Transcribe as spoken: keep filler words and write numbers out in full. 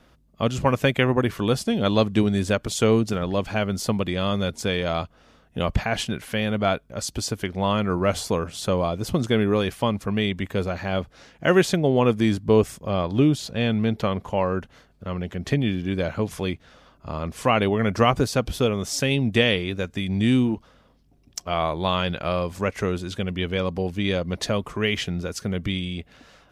I just want to thank everybody for listening. I love doing these episodes, and I love having somebody on that's a uh, you know a passionate fan about a specific line or wrestler. So uh, this one's going to be really fun for me because I have every single one of these both uh, loose and mint on card, and I'm going to continue to do that hopefully uh, on Friday. We're going to drop this episode on the same day that the new uh, line of retros is going to be available via Mattel Creations. That's going to be